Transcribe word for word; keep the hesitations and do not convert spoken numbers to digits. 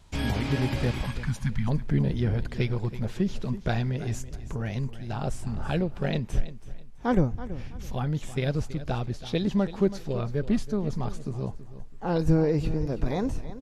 Neugierig, der Podcast der Beyond Bühne. Ihr hört Gregor Ruttner-Ficht und bei mir ist Brent Larsen. Hallo Brent. Hallo. Ich freue mich sehr, dass du da bist. Stell dich mal kurz vor. Wer bist du? Was machst du so? Also ich bin der Brent.